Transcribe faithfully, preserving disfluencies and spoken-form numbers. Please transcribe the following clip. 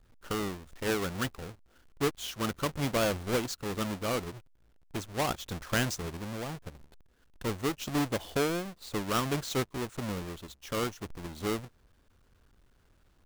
curve, hair, and wrinkle, which, when accompanied by a voice goes unregarded, is watched and translated in the laughing, till virtually the whole surrounding circle of familiars is charged with the reserved